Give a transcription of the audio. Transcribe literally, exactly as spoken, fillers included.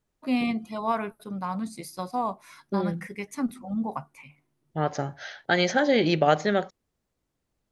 인 대화를 좀 나눌 수 있어서 나는 음, 그게 참 좋은 것 같아. 맞아. 아니, 사실 이 마지막